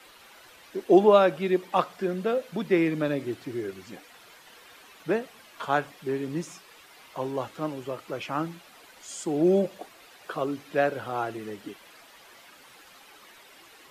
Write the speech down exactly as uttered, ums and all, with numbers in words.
oluğa girip aktığında bu değirmene getiriyor bizi. Ve kalplerimiz Allah'tan uzaklaşan soğuk kalpler haline geliyor.